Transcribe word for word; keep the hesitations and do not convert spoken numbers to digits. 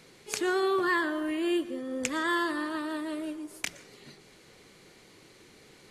So I realize